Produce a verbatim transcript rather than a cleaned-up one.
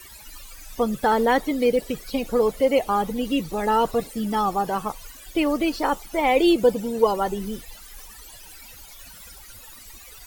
पंगताला च मेरे पिच्छें खड़ोते दे आदमी गी बड़ा परसीना आवा दा हा ते ओह्दे शा भैड़ी बदबू आवा दी ही।